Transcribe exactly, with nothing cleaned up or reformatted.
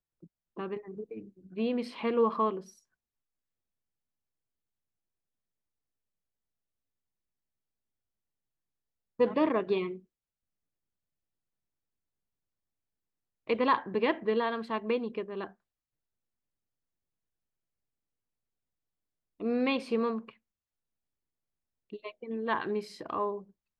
فبالنسبة لي دي مش حلوة خالص. تتدرج يعني. ايه ده؟ لا بجد، لا انا مش عاجباني كده، لا. ماشي ممكن. لكن لا، مش اه